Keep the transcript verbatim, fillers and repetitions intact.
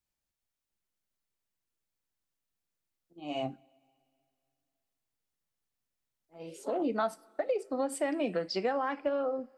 É, é isso aí. Nossa, tô feliz por você, amiga. Diga lá que eu